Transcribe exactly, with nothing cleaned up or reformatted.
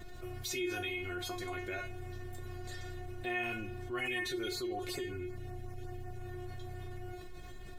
seasoning or something like that, and ran into this little kitten.